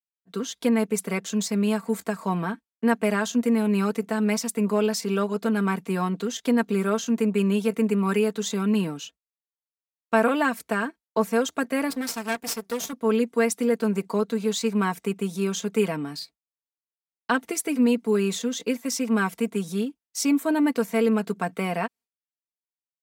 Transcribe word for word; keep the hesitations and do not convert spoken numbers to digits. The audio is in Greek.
τους και να επιστρέψουν σε μία χούφτα χώμα, να περάσουν την αιωνιότητα μέσα στην κόλαση λόγω των αμαρτιών τους και να πληρώσουν την ποινή για την τιμωρία τους αιωνίως. Παρόλα αυτά, ο Θεός Πατέρας μας αγάπησε τόσο πολύ που έστειλε τον δικό του Γιο σίγμα αυτή τη γη ως σωτήρα μας. Από τη στιγμή που ο Ιησούς ήρθε σίγμα αυτή τη γη, σύμφωνα με το θέλημα του Πατέρα,